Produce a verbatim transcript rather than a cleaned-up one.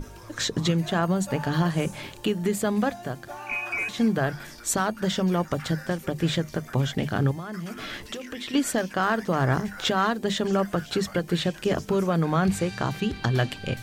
Gym Chalmers ने कहा है कि दिसंबर तक दर सात दशमलव पचहत्तर प्रतिशत तक पहुंचने का अनुमान है, जो पिछली सरकार द्वारा चार दशमलव पच्चीस प्रतिशत के पूर्वानुमान से काफी अलग है।